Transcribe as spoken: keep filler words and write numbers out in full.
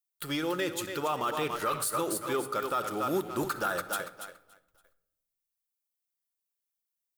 વીરોને જીતવા માટે ડ્રગ્સનો ઉપયોગ કરતા જોવું દુઃખદાયક છે.